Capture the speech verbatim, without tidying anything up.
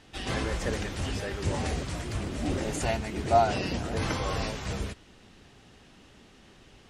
and they're telling him to say the wrong thing. They're saying they're goodbye.